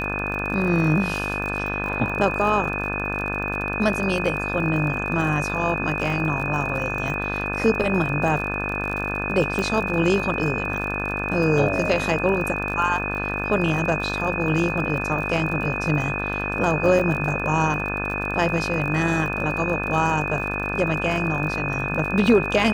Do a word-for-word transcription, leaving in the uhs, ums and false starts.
อืมแล้วก็มันจะมีเด็กคนหนึ่งอะมาชอบมาแกล้งน้องเราอะไรอย่างเงี้ยคือเป็นเหมือนแบบเด็กที่ชอบบูลลี่คนอื่นอะเออคือใครๆก็รู้จักว่าคนเนี้ยแบบชอบบูลลี่คนอื่นชอบแกล้งคนอื่นใช่ไหมเราก็เลยเหมือนแบบว่าไปเผชิญหน้าแล้วก็บอกว่าแบบอย่ามาแกล้งน้องฉันนะแบบหยุดแกล้ง